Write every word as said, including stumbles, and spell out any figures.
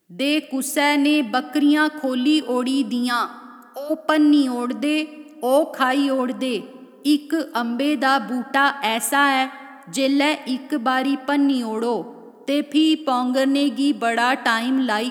दे कुसै ने बकरियां खोली ओड़ी दियां, ओह् भन्नी ओड़दे, ओह् खाई ओड़दे। इक अम्बे दा बूह्टा ऐसा ऐ, जेल्लै इक बारी भन्नी ओड़ो ते फ्ही पौंगरने गी बड़ा टाइम लाई